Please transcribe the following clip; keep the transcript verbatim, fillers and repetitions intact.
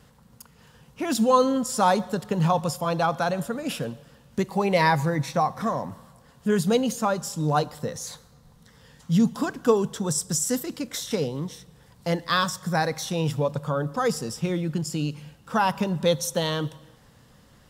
Here's one site that can help us find out that information, Bitcoin Average dot com. There's many sites like this. You could go to a specific exchange and ask that exchange what the current price is. Here you can see Kraken, Bitstamp,